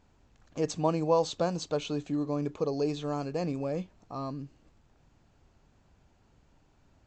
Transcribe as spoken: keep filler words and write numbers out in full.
it's money well spent, especially if you were going to put a laser on it anyway. Um,